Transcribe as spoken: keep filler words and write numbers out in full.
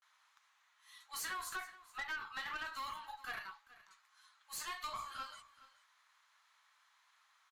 उसने उसका मैंने मैंने बोला दो रूम बुक करना, उसने दो